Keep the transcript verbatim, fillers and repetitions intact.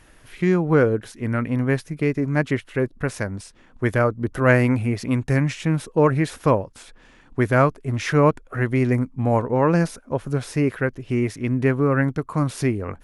Few words in an investigating magistrate presence without betraying his intentions or his thoughts, without in short revealing more or less of the secret he is endeavoring to conceal,